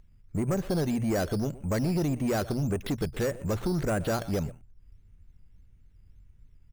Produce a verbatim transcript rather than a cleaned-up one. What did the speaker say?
விமர்சன ரீதியாகவும் வணிக ரீதியாகவும் வெற்றி பெற்ற வசூல் ராஜா எம்